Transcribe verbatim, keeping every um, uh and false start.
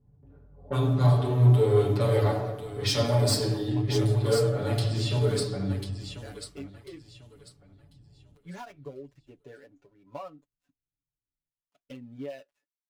Bernardo de Tavera, les chamans de Séville, auditeur à l'Inquisition de l'Espagne. You had a goal to get there in three months, and yet